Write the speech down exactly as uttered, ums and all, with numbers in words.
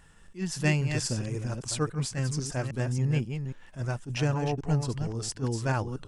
It is vain to say that the circumstances have been unique, and that the general principle is still valid.